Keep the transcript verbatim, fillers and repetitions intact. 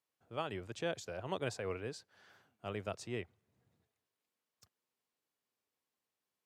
value of the church there. I'm not going to say what it is. I'll leave that to you.